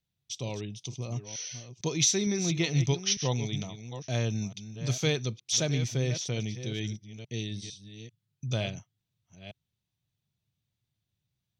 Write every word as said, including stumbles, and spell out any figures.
story and stuff like that. But he's seemingly getting booked strongly now, and the fa the semi-face turn he's doing is there.